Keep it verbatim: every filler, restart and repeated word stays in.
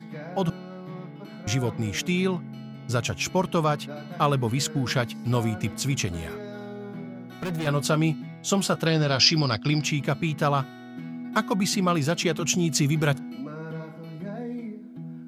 Od životný štýl, začať športovať alebo vyskúšať nový typ cvičenia. Pred Vianocami som sa trénera Šimona Klimčíka pýtala, ako by si mali začiatočníci vybrať